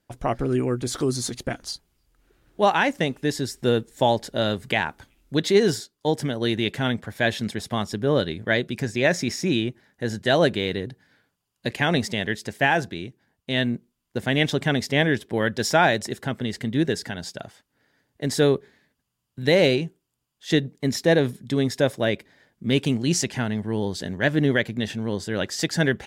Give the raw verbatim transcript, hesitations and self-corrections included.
properly or disclose this expense? Well, I think this is the fault of GAAP, which is ultimately the accounting profession's responsibility, right? Because the S E C has delegated accounting standards to F A S B, and the Financial Accounting Standards Board decides if companies can do this kind of stuff. And so they should, instead of doing stuff like making lease accounting rules and revenue recognition rules, they're like six hundred